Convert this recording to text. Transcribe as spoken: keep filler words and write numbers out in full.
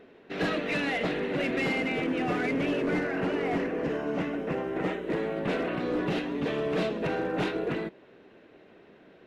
So good, sleeping in your neighborhood.